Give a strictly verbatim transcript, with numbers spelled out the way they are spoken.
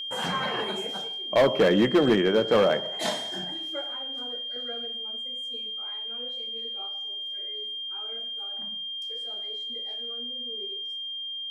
Okay, you can read it. That's all right. For I am not, or Romans one sixteen, for I am not ashamed of the gospel, for it is the power of God for salvation to everyone who believes,